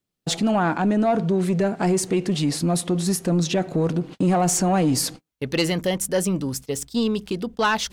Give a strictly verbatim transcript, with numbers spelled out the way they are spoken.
Acho que não há a menor dúvida a respeito disso. Nós todos estamos de acordo em relação a isso. Representantes das indústrias química e do plástico